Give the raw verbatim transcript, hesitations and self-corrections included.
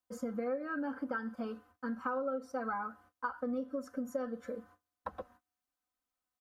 Saverio Mercadante and Paolo Serrao at the Naples Conservatory.